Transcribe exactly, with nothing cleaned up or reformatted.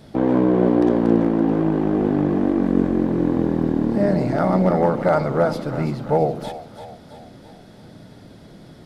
Anyhow, I'm going to work on the rest of these bolts.